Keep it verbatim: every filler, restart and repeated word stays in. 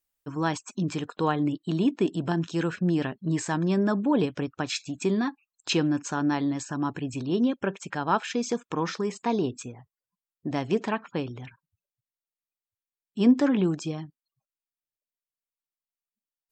Власть интеллектуальной элиты и банкиров мира, несомненно, более предпочтительна, чем национальное самоопределение, практиковавшееся в прошлые столетия. Давид Рокфеллер. Интерлюдия.